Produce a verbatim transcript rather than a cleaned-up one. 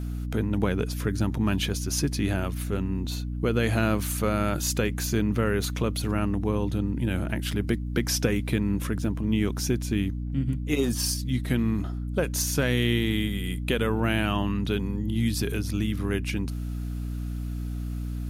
in the way that, for example, Manchester City have, and where they have uh, stakes in various clubs around the world, and, you know, actually a big, big stake in, for example, New York City, mm-hmm. is you can, let's say, get around and use it as leverage and